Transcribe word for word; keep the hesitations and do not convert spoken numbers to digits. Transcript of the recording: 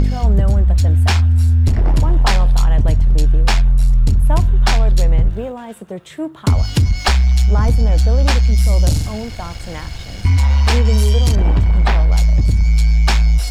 control no one but themselves. One final thought I'd like to leave you with. Self-empowered women realize that their true power lies in their ability to control their own thoughts and actions, leaving little need to control others.